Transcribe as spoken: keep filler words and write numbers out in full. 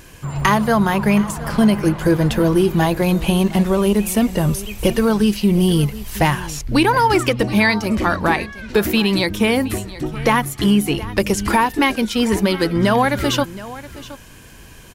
Advil Migraine is clinically proven to relieve migraine pain and related symptoms. Get the relief you need fast. We don't always get the parenting part right, but feeding your kids, that's easy because Kraft Mac and Cheese is made with no artificial